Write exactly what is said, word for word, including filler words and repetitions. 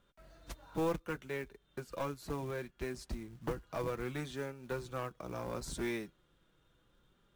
Pork cutlet is also very tasty, but our religion does not allow us to eat.